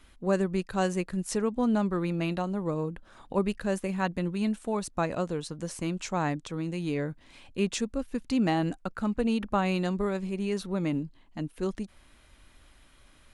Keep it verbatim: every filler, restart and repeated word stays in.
whether because a considerable number remained on the road or because they had been reinforced by others of the same tribe during the year, a troop of fifty men, accompanied by a number of hideous women and filthy